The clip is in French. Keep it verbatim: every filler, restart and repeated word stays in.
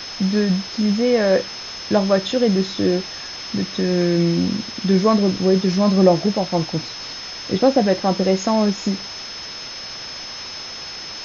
d'utiliser euh, leur voiture et de se de te de joindre ouais, de joindre leur groupe en fin de compte. Et je pense que ça peut être intéressant aussi.